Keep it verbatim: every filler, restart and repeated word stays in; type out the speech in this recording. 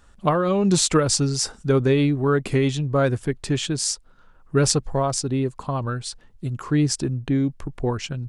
Our own distresses, though they were occasioned by the fictitious reciprocity of commerce, increased in due proportion,